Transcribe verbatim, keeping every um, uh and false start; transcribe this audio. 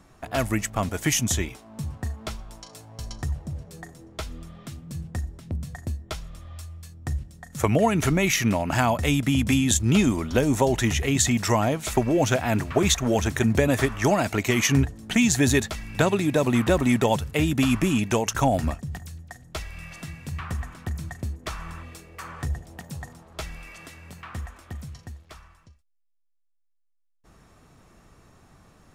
Average pump efficiency. For more information on how A B B's new low-voltage A C drives for water and wastewater can benefit your application, please visit w w w dot a b b dot com.